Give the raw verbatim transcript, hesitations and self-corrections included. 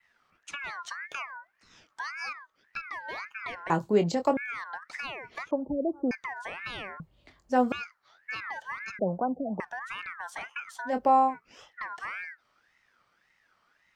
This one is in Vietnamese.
Trả quyền cho con không theo bất kỳ. Do vậy, tầm quan trọng của Singapore